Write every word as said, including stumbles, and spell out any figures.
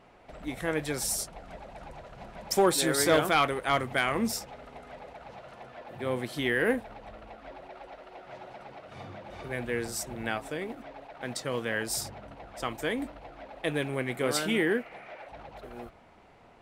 you kind of just force there yourself out of out of bounds. Go over here. And then there's nothing until there's something. And then when it goes Run. here...